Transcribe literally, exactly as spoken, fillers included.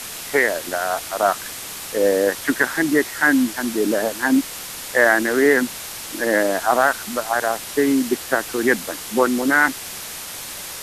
هەیە لە عێراق چونکە هەندێک هەند هەندێک لە هەند ئەیانەوێ عێراق بە ئاراستەی دیکتاتۆریەت بن بۆ نمونە